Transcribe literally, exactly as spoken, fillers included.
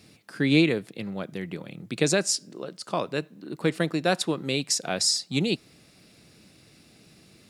creative in what they're doing, because that's, let's call it that, quite frankly, that's what makes us unique.